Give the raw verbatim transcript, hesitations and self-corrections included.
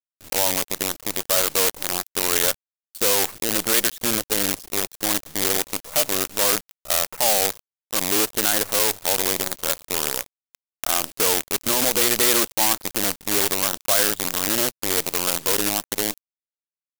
along with the Vancouver Fire Village in Astoria. So in the greater scheme of things, it's going to be able to cover large uh, calls from Lewiston, Idaho, all the way down to Astoria. Um, so with normal day-to-day response, it's going to be able to run fires in marinas, be able to run boating accidents,